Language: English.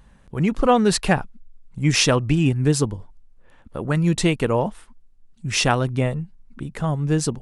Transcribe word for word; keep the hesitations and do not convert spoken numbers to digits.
When you put on this cap, you shall be invisible, but when you take it off, you shall again become visible.